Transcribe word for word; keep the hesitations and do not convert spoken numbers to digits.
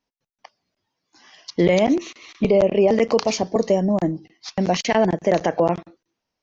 Lehen nire herrialdeko pasaportea nuen, enbaxadan ateratakoa.